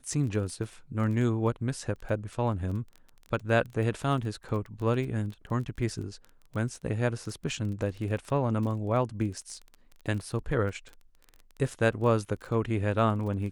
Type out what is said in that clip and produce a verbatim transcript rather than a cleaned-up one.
seen Joseph, nor knew what mishap had befallen him, but that they had found his coat bloody and torn to pieces, whence they had a suspicion that he had fallen among wild beasts, and so perished, if that was the coat he had on when he